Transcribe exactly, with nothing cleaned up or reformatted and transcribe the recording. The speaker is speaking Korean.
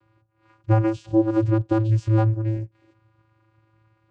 나는 소문을 들었던 이슬람군이